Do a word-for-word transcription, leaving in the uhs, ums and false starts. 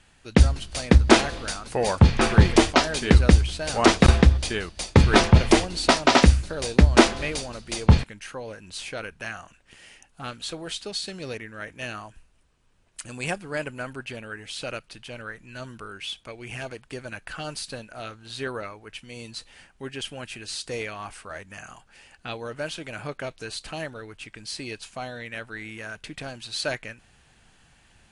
The drums playing in the background. Four, three, fire two, these other sounds. One, two, three. But if one sound is fairly long, you may want to be able to control it and shut it down. Um, so we're still simulating right now. And we have the random number generator set up to generate numbers, but we have it given a constant of zero, which means we just want you to stay off right now. Uh, we're eventually going to hook up this timer, which you can see it's firing every uh, two times a second.